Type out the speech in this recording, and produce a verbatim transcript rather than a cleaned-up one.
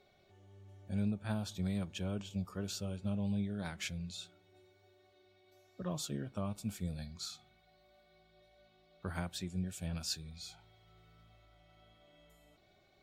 And in the past you may have judged and criticized not only your actions, but also your thoughts and feelings, perhaps even your fantasies.